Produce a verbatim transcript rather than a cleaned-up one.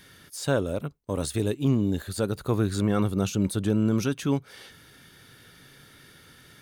Celer oraz wiele innych zagadkowych zmian w naszym codziennym życiu